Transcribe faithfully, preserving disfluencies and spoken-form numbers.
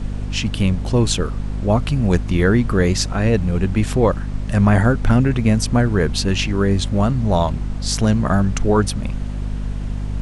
She came closer, walking with the airy grace I had noted before, and my heart pounded against my ribs as she raised one long, slim arm towards me.